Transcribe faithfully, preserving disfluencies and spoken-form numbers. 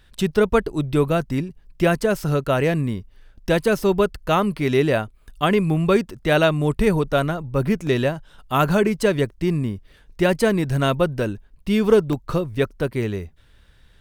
चित्रपट उद्योगातील त्याच्या सहकाऱ्यांनी, त्याच्यासोबत काम केलेल्या आणि मुंबईत त्याला मोठे होताना बघितलेल्या आघाडीच्या व्यक्तींनी त्याच्या निधनाबद्दल तीव्र दुःख व्यक्त केले.